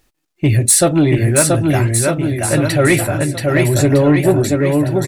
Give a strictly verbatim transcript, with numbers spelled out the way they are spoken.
He had suddenly, he had suddenly, suddenly, and Tarifa, and Tarifa was an old woman, was an old woman.